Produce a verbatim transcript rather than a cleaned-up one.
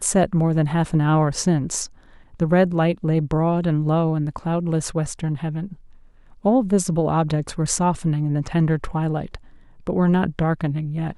set more than half an hour since. The red light lay broad and low in the cloudless western heaven. All visible objects were softening in the tender twilight, but were not darkening yet.